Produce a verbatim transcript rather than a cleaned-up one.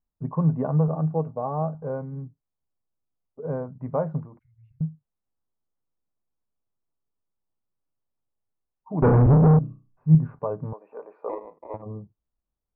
Sekunde, die andere Antwort war ähm, äh, die weißen Blutkörperchen. Puh, da bin ich zwiegespalten, muss ich ehrlich sagen. Ähm,